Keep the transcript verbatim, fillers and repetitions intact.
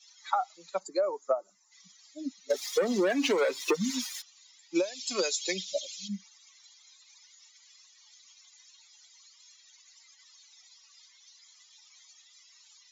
How tough to go further. Very interesting. Interesting.